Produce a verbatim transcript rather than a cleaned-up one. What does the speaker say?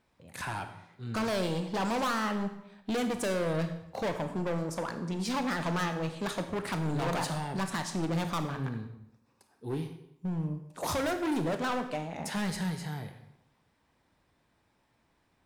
ครับก็เลยแล้วเมื่อวานเลื่อนไปเจอโขดของคุณดวงสวรรค์จริงๆชอบงานเขามากเว้ยแล้วเขาพูดคำนี้ว่าแบบรักษาชีวิตไม่ให้ความรักอ่ะอุ้ยเขาเลิกบุหรี่เลิกเหล้าแกใช่ใช่ใช่